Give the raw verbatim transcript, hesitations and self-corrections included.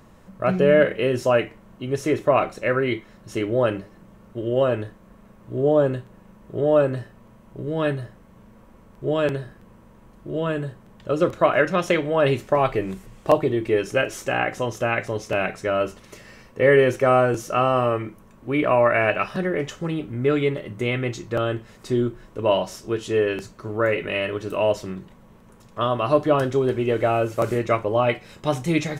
Right mm-hmm. there is like, you can see its procs. Every, let's see, one, one, one, one, one, one, one. Those are proc. Every time I say one, he's procking. Pokeduke is. That's stacks on stacks on stacks, guys. There it is, guys. Um, we are at one hundred twenty million damage done to the boss, which is great, man, which is awesome. Um, I hope y'all enjoyed the video, guys. If I did, drop a like. Positivity Tracks.